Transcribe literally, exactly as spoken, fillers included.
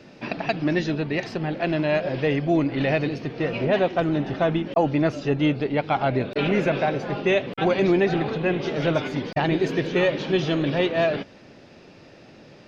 حد ما نجم زاد يحسم هل اننا ذاهبون الى هذا الاستفتاء بهذا القانون الانتخابي او بنص جديد يقع عادل. الميزه نتاع الاستفتاء هو انه ينجم يتقدم في اجل قصير، يعني الاستفتاء تنجم الهيئه